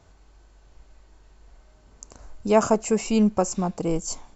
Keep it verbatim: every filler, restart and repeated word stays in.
я хочу фильм посмотреть